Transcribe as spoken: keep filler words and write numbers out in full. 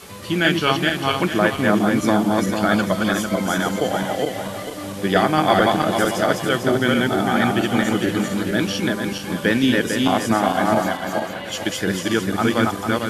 Teenager und leiten gemeinsam eine kleine Baptistengemeinde vor. Juliana arbeitet als Sozialpädagogin in einer Einrichtung für behinderte Menschen und Benny ist Partner einer spezialisierten Anwaltskanzlei